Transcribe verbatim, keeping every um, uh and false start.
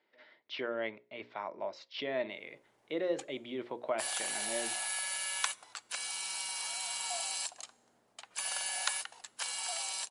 during a fat loss journey? It is a beautiful question, and there's